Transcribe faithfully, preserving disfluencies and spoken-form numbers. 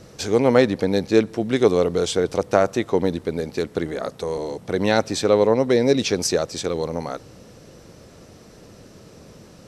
Secondo me i dipendenti del pubblico dovrebbero essere trattati come i dipendenti del privato, premiati se lavorano bene, licenziati se lavorano male.